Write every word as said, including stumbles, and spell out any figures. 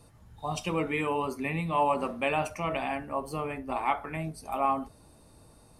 Constable Beo was leaning over the balustrade and observing the happenings around them.